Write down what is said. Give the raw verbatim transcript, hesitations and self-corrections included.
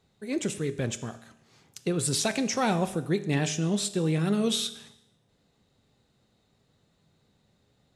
interest rate benchmark. It was the second trial for Greek national Stylianos